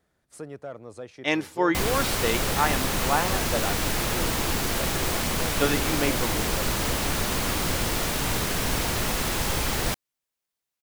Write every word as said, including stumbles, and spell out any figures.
And for your sake, I am glad that I am here, so that you may believe.